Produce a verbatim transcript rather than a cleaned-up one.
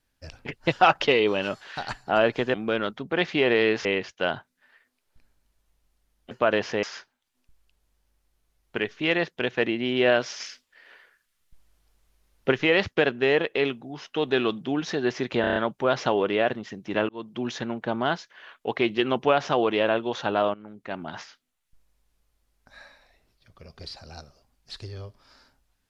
Ok, bueno. A ver qué te... Bueno, ¿tú prefieres esta? Me parece. ¿Prefieres, preferirías, prefieres perder el gusto de lo dulce, es decir, que ya no puedas saborear ni sentir algo dulce nunca más, o que ya no puedas saborear algo salado nunca más? Yo creo que es salado. Es que yo